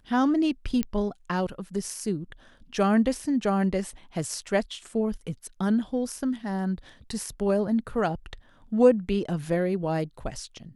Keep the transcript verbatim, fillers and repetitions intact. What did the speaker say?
How many people out of the suit, Jaundice and Jaundice has stretched forth its unwholesome hand to spoil and corrupt, would be a very wide question.